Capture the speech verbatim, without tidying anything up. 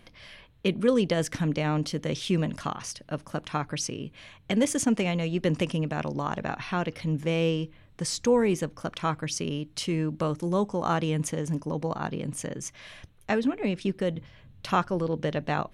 It really does come down to the human cost of kleptocracy. And this is something I know you've been thinking about a lot, about how to convey the stories of kleptocracy to both local audiences and global audiences. I was wondering if you could talk a little bit about